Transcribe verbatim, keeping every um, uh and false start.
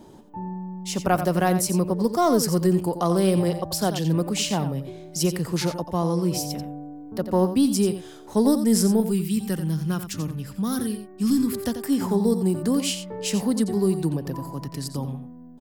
Щоправда, вранці ми поблукали з годинку алеями, обсадженими кущами, з яких уже опало листя. Та по обіді холодний зимовий вітер нагнав чорні хмари і линув такий холодний дощ, що годі було й думати виходити з дому.